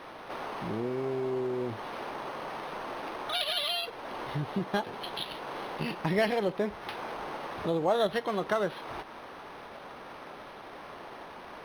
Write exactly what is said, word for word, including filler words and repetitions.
No. Agárralo, ten. Los guardas, ¿eh? Cuando acabes.